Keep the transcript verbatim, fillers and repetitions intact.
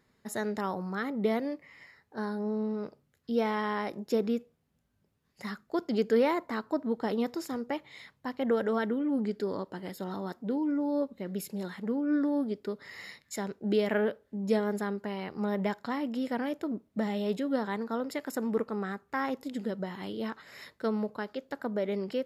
perasaan trauma dan um, ya jadi takut gitu ya, takut bukanya tuh sampai pakai doa-doa dulu gitu, oh, pakai sholawat dulu, pakai bismillah dulu gitu, Sam- biar jangan sampai meledak lagi, karena itu bahaya juga kan. Kalau misalnya kesembur ke mata itu juga bahaya, ke muka kita, ke badan kita